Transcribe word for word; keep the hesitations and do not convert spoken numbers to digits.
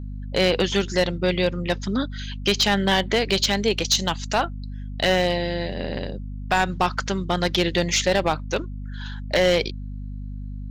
Ee, özür dilerim, bölüyorum lafını. Geçenlerde, geçen değil geçen hafta ee, ben baktım, bana geri dönüşlere baktım. Ee,